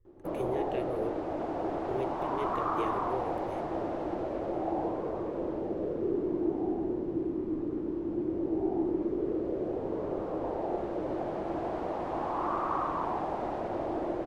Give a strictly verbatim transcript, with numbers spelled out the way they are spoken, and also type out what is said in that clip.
Kenyatta Road ngwec pa mita pyen aboro angwen.